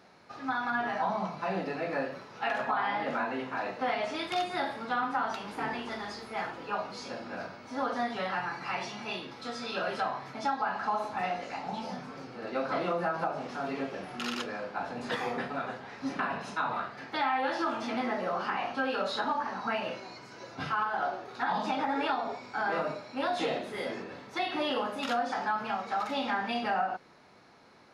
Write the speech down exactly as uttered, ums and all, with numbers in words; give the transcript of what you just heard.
是妈妈的。哦，还有你的那个耳环也蛮厉害的。对，其实这一次的服装造型，三立真的是非常的用心。真的。其实我真的觉得还蛮开心，可以就是有一种很像玩 cosplay 的感觉。哦、对，有可能用这样造型上去跟粉丝这个打声招呼，让他们吓一下嘛。对啊，尤其我们前面的刘海，就有时候可能会塌了，然后以前可能没有呃没有卷子，所以可以我自己都会想到妙招，可以拿那个。